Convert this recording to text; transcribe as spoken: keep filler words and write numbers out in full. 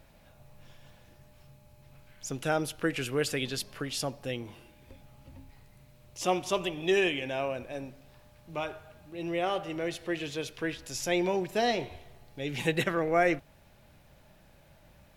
Sometimes preachers wish they could just preach something, some something new, you know, and, and but in reality, most preachers just preach the same old thing, maybe in a different way.